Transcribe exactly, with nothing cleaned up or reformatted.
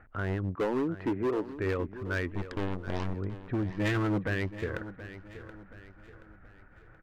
I am going to Hillsdale tonight, he told Morley, to examine the bank there.